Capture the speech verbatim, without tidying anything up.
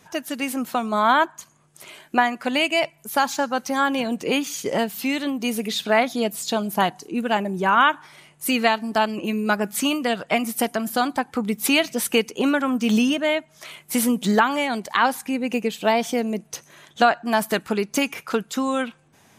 Zu diesem Format. Mein Kollege Sascha Batthyány und ich äh, führen diese Gespräche jetzt schon seit über einem Jahr. Sie werden dann im Magazin der N Z Z am Sonntag publiziert. Es geht immer um die Liebe. Sie sind lange und ausgiebige Gespräche mit Leuten aus der Politik, Kultur,